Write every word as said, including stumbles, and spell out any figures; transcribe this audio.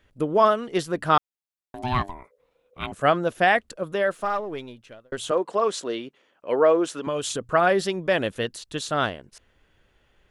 The one is the cause of the other, and from the fact of their following each other so closely arose the most surprising benefits to science.